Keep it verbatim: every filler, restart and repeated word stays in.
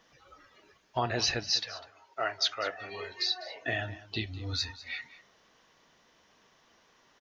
On his headstone are inscribed the words "An die Musik".